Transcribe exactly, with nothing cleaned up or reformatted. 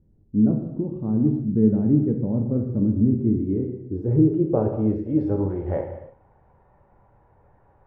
نفس کو خالص بیداری کے طور پر سمجھنے کے لیے ذہن کی پاکیزگی ضروری ہے۔